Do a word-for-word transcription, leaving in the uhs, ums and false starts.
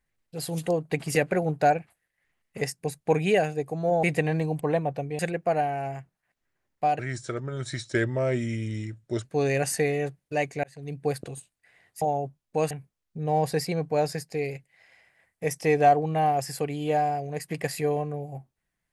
asunto te quisiera preguntar, es pues por guías de cómo sin tener ningún problema también hacerle para, para Registrarme en el sistema y pues poder hacer la declaración de impuestos. O pues, no sé si me puedas este, este, dar una asesoría, una explicación o